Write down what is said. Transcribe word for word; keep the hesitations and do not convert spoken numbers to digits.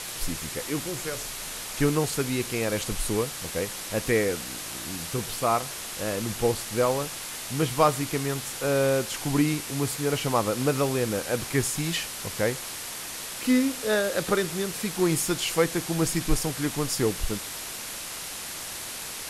específica. Eu confesso que eu não sabia quem era esta pessoa, ok? Até tropeçar uh, no post dela, mas basicamente uh, descobri uma senhora chamada Madalena Abcacis, ok? Que uh, aparentemente ficou insatisfeita com uma situação que lhe aconteceu. Portanto,